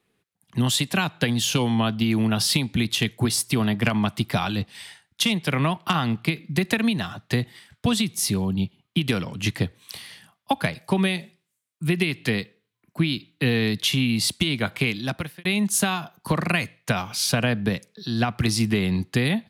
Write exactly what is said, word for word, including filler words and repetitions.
Non si tratta insomma di una semplice questione grammaticale, c'entrano anche determinate posizioni ideologiche. Ok, come vedete qui eh, ci spiega che la preferenza corretta sarebbe la presidente,